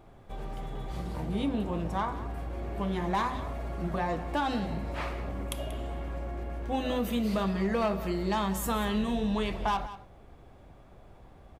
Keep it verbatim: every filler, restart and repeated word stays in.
Oui, mon contact, qu'on y a là, on va attendre pour nous venir bam love là sans nous moins pas